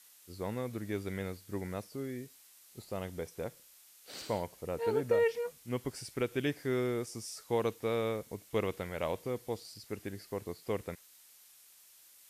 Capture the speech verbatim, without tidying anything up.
сезона, другия замина с друго място и останах без тях. С по-малко приятели, да. Но пък се сприятелих а, с хората от първата ми работа, после се сприятелих с хората от втората ми.